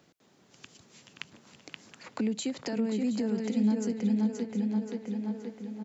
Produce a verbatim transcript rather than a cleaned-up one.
Включи второе видео тринадцать тринадцать тринадцать тринадцать тринадцать тринадцать.